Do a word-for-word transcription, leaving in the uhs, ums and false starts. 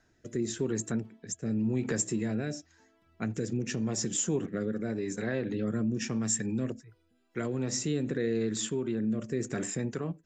norte y sur están, están muy castigadas. Antes mucho más el sur, la verdad, de Israel, y ahora mucho más el norte. Pero aún así, entre el sur y el norte está el centro,